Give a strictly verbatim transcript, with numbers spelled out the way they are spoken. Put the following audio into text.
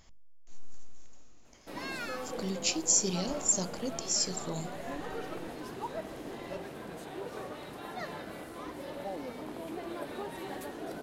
включить сериал закрытый сезон.